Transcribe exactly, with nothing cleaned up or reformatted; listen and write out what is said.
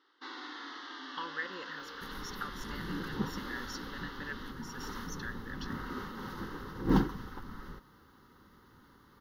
Already it has produced outstanding middle singers who benefited from assistance during their training.